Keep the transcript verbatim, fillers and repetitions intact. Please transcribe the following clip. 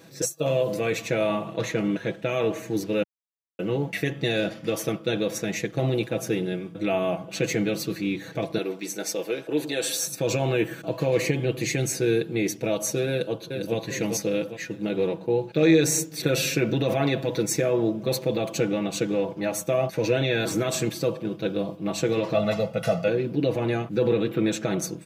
sto dwadzieścia osiem hektarów fuzbrenu, świetnie dostępnego w sensie komunikacyjnym dla przedsiębiorców i ich partnerów biznesowych. Również stworzonych około siedem tysięcy miejsc pracy od dwa tysiące siódmego roku. To jest też budowanie potencjału gospodarczego naszego miasta, tworzenie w znacznym stopniu tego naszego lokalnego P K B i budowania dobrobytu mieszkańców.